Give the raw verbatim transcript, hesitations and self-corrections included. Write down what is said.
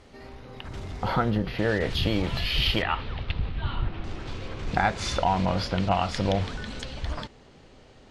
one hundred Fury achieved. Yeah. That's almost impossible.